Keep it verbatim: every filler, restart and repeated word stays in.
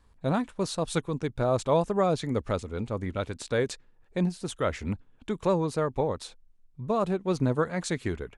An act was subsequently passed authorizing the President of the United States, in his discretion, to close airports, but it was never executed.